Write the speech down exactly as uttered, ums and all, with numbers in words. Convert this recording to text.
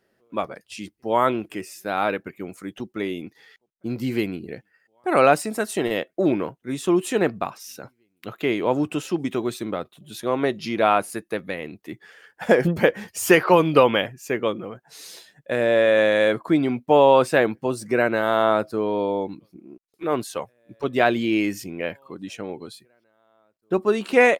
Vabbè, ci può anche stare perché è un free to play in in divenire. Però la sensazione è: uno risoluzione bassa, okay, ho avuto subito questo impatto. Secondo me gira a sette e venti Mh. pe secondo me, secondo me. Ehm, quindi un po' sai, un po' sgranato, mhmm, non so, un po' di aliasing, ecco, diciamo così. Dopodiché